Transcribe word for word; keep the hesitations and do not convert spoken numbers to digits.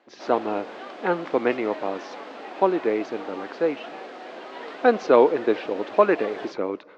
summer, and for many of us, holidays and relaxation. And so in this short holiday episode,